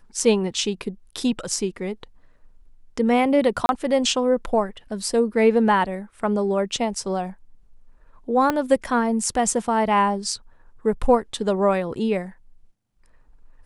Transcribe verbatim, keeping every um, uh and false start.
seeing that she could keep a secret, demanded a confidential report of so grave a matter from the Lord Chancellor, one of the kind specified as report to the royal ear.